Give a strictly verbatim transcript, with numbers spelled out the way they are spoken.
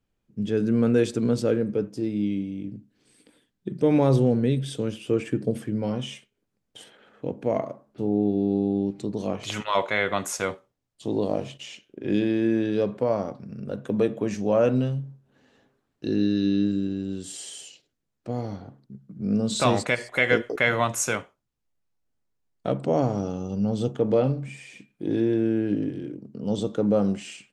Já te mandei esta mensagem para ti e, e para mais um amigo, são as pessoas que eu confio mais. Opa, estou de Diz-me rastos, lá o que é que aconteceu. estou de rastos. E, opá, acabei com a Joana. E, pá, não sei Então, o que é, o se. que é, que o que é que aconteceu? Ah, pá, nós acabamos. E, nós acabamos.